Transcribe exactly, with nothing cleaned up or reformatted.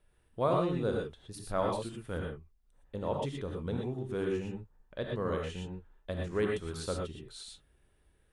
While he lived, his power stood firm, an object of mingled aversion, admiration, and dread to his subjects.